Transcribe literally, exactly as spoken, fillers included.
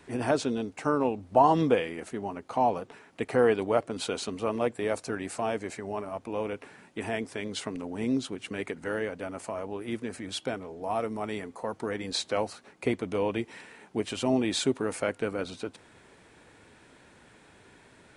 It has an internal bomb bay, if you want to call it, to carry the weapon systems. Unlike the F thirty-five, if you want to upload it, you hang things from the wings, which make it very identifiable, even if you spend a lot of money incorporating stealth capability, which is only super effective as it's a